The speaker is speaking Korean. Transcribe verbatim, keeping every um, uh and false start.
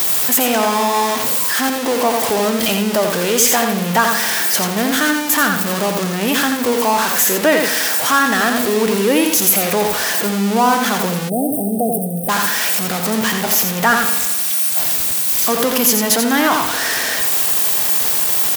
안녕하세요. 한국어 고음 에인덕의 시간입니다. 저는 항상 여러분의 한국어 학습을 환한 우리의 기세로 응원하고 있는 에인덕입니다. 여러분 반갑습니다. 어떻게 지내셨나요?